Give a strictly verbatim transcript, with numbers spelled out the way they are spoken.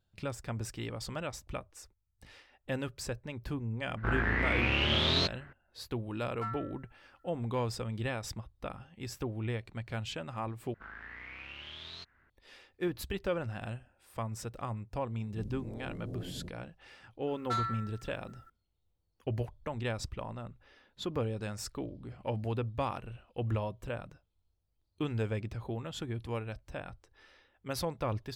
Niklas kan beskrivas som en rastplats. En uppsättning tunga, bruna utemöbler, stolar och bord omgavs av en gräsmatta i storlek med kanske en halv fot. Utspritt över den här fanns ett antal mindre dungar med buskar och något mindre träd. Och bortom gräsplanen så började en skog av både barr och bladträd. Undervegetationen såg ut att vara rätt tät, men sånt alltid